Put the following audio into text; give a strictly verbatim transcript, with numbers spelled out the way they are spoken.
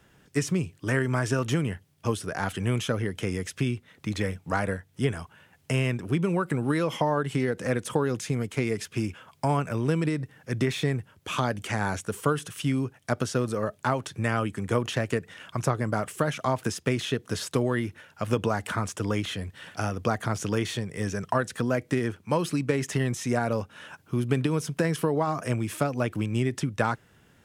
It's me, Larry Mizell Junior, host of the afternoon show here at K E X P, D J, writer, you know. And we've been working real hard here at the editorial team at K E X P on a limited edition podcast. The first few episodes are out now. You can go check it. I'm talking about fresh off the spaceship, the story of the Black Constellation. Uh, the Black Constellation is an arts collective, mostly based here in Seattle, who's been doing some things for a while, and we felt like we needed to doc